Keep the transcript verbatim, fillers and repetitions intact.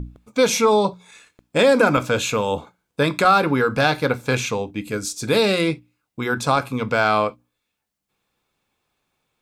official and unofficial. Thank God we are back at official, because today we are talking about